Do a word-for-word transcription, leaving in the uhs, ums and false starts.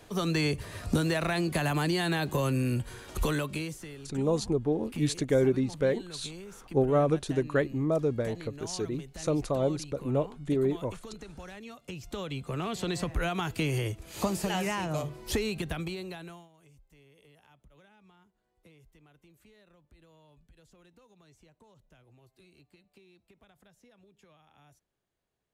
Donde, donde arranca la mañana con, con lo que es el... Nosnibor used to go to these banks, or rather to the great mother bank of the city, sometimes, but not very often. Contemporáneo e histórico, ¿no? Son esos programas que... Consolidado. Sí, que también ganó este, a programa este, Martín Fierro, pero, pero sobre todo, como decía Costa, como, que, que, que parafrasea mucho a... a